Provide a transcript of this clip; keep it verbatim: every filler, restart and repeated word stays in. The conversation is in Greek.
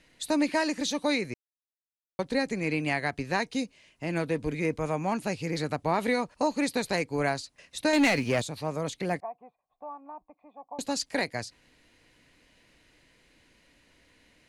Στο Μιχάλη Χρυσοχοΐδη την Ειρήνη Αγαπηδάκη, ενώ το Υπουργείο Υποδομών θα χειρίζεται από αύριο ο Χρήστος Ταϊκούρας. Στο Ενέργειας ο Θόδωρος Κυλακάκης, στο Ανάπτυξης ο Κώστας Κρέκας.